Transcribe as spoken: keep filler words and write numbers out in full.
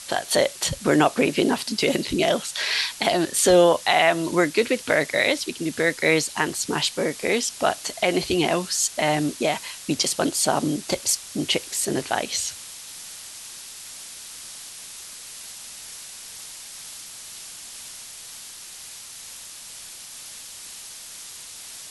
That's it. We're not brave enough to do anything else. Um, so um, we're good with burgers. We can do burgers and smash burgers, but anything else, um, yeah, we just want some tips and tricks and advice.